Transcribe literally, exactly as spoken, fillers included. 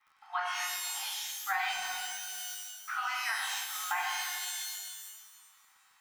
what you need, right? Who is your mate?